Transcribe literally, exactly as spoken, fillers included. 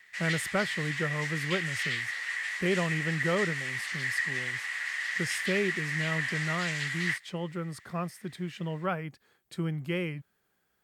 and especially Jehovah's Witnesses. They don't even go to mainstream schools. The state is now denying these children's constitutional right to engage